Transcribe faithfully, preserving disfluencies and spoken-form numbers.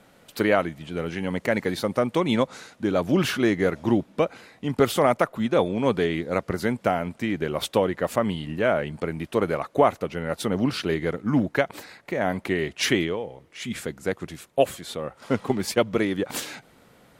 della Geneomeccanica di Sant'Antonino, della Wulfschläger Group, impersonata qui da uno dei rappresentanti della storica famiglia, imprenditore della quarta generazione Wulfschläger, Luca, che è anche C E O, Chief Executive Officer, come si abbrevia,